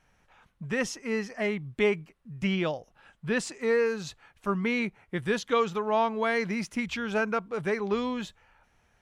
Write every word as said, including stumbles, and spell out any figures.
This is a big deal. This is, for me, if this goes the wrong way, these teachers end up, if they lose,